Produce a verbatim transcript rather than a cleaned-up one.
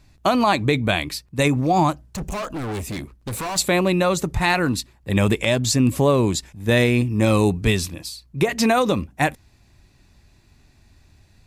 Unlike big banks, they want to partner with you. The Frost family knows the patterns. They know the ebbs and flows. They know business. Get to know them at